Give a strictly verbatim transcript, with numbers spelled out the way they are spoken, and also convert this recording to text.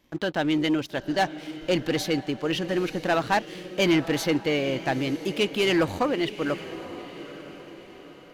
también de nuestra ciudad, el presente, y por eso tenemos que trabajar en el presente también. ¿Y qué quieren los jóvenes? Pues lo